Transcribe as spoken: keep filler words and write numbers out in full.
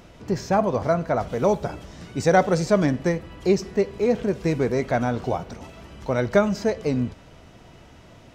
Este sábado arranca La Pelota y será precisamente este R T V D Canal cuatro, con alcance en